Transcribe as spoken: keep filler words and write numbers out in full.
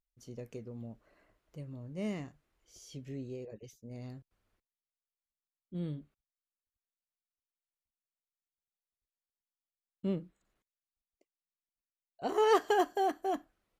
じだけども、でもね、渋い映画ですね。うん、うん。ああ